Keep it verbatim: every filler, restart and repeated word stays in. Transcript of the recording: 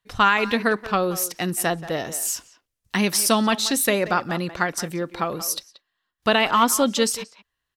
replied to her post and said this: I have so much to say about many parts of your post, but I also just